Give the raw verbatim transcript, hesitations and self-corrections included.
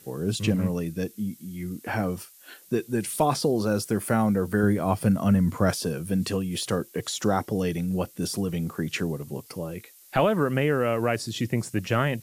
for is generally mm-hmm. that y- you have that, that fossils as they're found are very often unimpressive until you start extrapolating what this living creature would have looked like. However, Mayra uh, writes that she thinks the giant